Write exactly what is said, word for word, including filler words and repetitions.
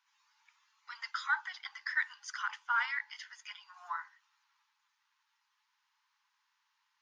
When the carpet and the curtains caught fire, it was getting warm.